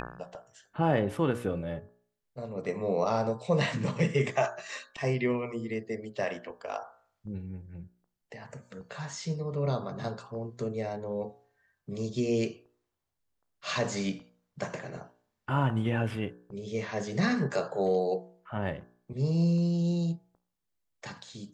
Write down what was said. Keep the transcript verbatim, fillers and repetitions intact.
だったんです。はい、そうですよね。なので、もう、あの、コナンの映画、大量に入れてみたりとか、うんうんうん。で、あと、昔のドラマ、なんか本当にあの、逃げ恥だったかな。ああ、逃げ恥。逃げ恥、なんかこはい。う、見た気